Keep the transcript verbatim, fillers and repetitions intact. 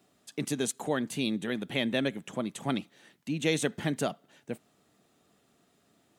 into this quarantine during the pandemic of twenty twenty. D Js are pent up. They're